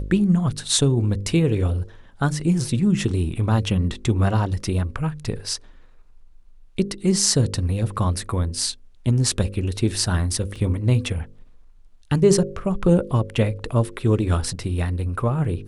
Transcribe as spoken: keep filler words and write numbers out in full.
be not so material as is usually imagined to morality and practice. It is certainly of consequence in the speculative science of human nature, and is a proper object of curiosity and inquiry.